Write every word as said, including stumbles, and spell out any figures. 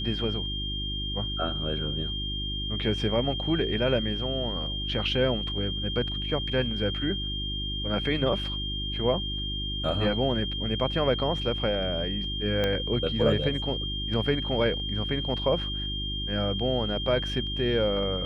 des oiseaux. Tu vois. Ah ouais, je vois bien. Donc euh, c'est vraiment cool. Et là, la maison, euh, on cherchait, on trouvait, on n'avait pas de coup de cœur, puis là, elle nous a plu. Donc, on a fait une offre, tu vois. Ah, et ah. bon, on est, on est parti en vacances. Là, frère, ils, euh, okay, ils, avaient fait une, ils ont fait une, ouais, ils ont fait une contre-offre. Mais euh, bon, on n'a pas accepté. Euh,